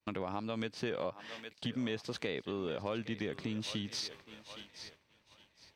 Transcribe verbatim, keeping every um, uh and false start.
og det var ham, der var med til at give dem mesterskabet, holde de der clean sheets.